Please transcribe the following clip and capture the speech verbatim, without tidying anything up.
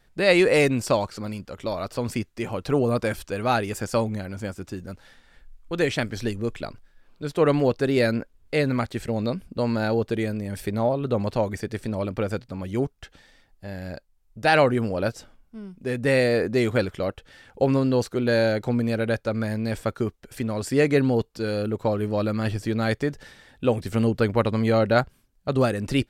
Det är ju en sak som man inte har klarat, som City har trånat efter varje säsong här den senaste tiden. Och det är Champions League-bucklan. Nu står de återigen en match ifrån den. De är återigen i en final. De har tagit sig till finalen på det sättet de har gjort. Eh, där har du ju målet. Mm. Det, det, det är ju självklart. Om de då skulle kombinera detta med en F A Cup-finalseger mot eh, lokalrivalen Manchester United, långt ifrån otänkbart att de gör det, ja, då är det en trippel.